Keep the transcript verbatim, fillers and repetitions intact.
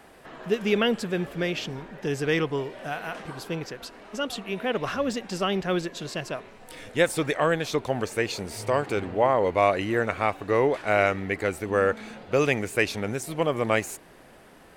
The, the amount of information that is available uh, at people's fingertips is absolutely incredible. How is it designed? How is it sort of set up? Yeah, so the, our initial conversations started, wow, about a year and a half ago, um, because they were building the station. And this is one of the nice